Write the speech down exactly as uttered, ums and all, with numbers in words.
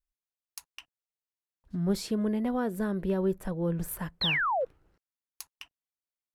Muciĩ munene wa Zambia wĩtagwo Lusaka.